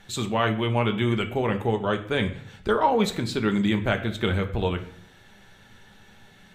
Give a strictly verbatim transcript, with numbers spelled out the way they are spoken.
This is why we want to do the quote-unquote right thing. They're always considering the impact it's going to have politically.